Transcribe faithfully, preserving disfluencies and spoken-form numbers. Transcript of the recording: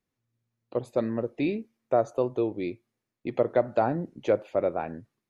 Per Sant Martí, tasta el teu vi, i per Cap d'Any ja et farà dany.